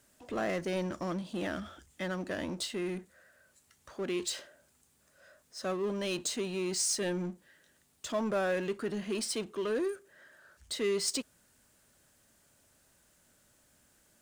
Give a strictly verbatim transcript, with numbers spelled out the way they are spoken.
layer then on here, and I'm going to put it, so we'll need to use some Tombow liquid adhesive glue to stick